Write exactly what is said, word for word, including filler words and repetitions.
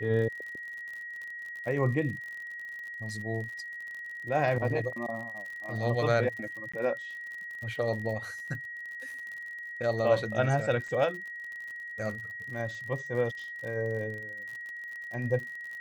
إيه، ايوه الجلد. مظبوط. لا عيب عليك، اللهم انا انا اللهم طب بارك. يعني فما تقلقش. ما شاء الله. يلا يا باشا طب اديني انا سؤال. هسألك سؤال. يلا. ماشي بص يا باشا، آه... عندك